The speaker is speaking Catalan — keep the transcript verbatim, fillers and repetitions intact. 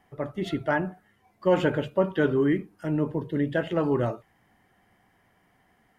participant, cosa que es pot traduir en oportunitats laborals.